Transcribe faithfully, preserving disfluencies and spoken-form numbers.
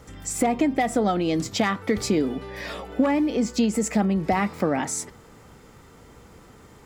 Second Thessalonians chapter two. When is Jesus coming back for us?